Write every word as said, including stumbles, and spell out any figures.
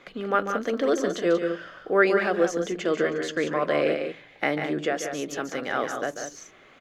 you want something to listen to, or you have listened to children scream all day and you just need something else that's